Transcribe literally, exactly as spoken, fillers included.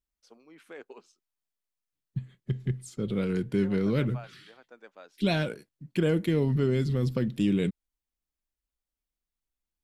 Son muy feos. Son realmente Es feos. bastante Bueno, fácil, es bastante fácil. claro, creo que un bebé es más factible.